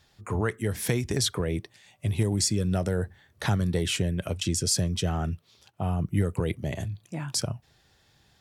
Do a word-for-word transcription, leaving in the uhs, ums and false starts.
Great, your faith is great. And here we see another commendation of Jesus saying, John, um, you're a great man. Yeah. So.